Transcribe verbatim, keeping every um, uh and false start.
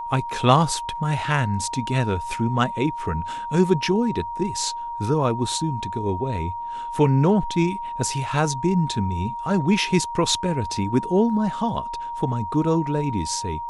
I clasped my hands together through my apron, overjoyed at this, though I was soon to go away. For naughty as he has been to me, I wish his prosperity with all my heart, for my good old lady's sake.